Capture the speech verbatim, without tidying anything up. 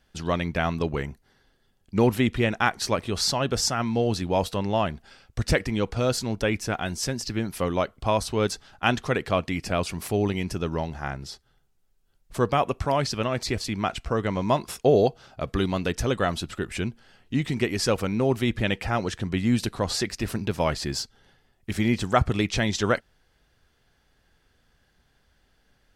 running down the wing. NordVPN acts like your cyber Sam Morsey whilst online, protecting your personal data and sensitive info like passwords and credit card details from falling into the wrong hands. For about the price of an I T F C match program a month or a Blue Monday Telegram subscription, you can get yourself a NordVPN account which can be used across six different devices. If you need to rapidly change direct